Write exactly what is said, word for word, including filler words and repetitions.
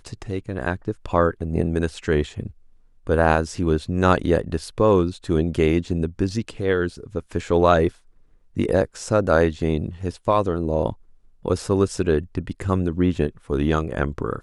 to take an active part in the administration, but as he was not yet disposed to engage in the busy cares of official life, the ex-Sadaijin, his father-in-law, was solicited to become the regent for the young emperor.